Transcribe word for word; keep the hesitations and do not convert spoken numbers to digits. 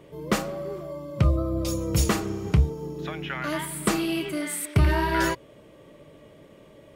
Sunshine. I see the sky.